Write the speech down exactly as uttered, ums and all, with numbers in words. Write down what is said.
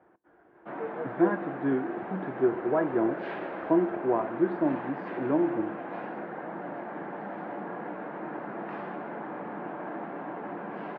vingt-deux route de Royan, trente-trois, deux cent dix Langon.